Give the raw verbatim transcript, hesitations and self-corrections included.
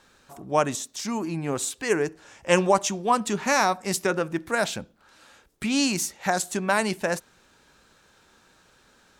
what is true in your spirit and what you want to have instead of depression. Peace has to manifest